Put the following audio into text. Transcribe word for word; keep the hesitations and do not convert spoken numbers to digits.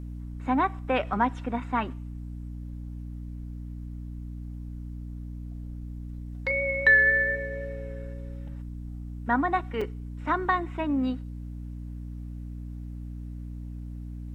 下がってお待ちください。まもなくさんばん線に